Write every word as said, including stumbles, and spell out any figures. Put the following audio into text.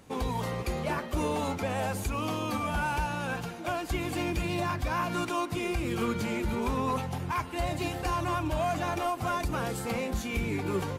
E a culpa é sua. Antes embriagado do que iludido, acreditar no amor já não faz mais sentido.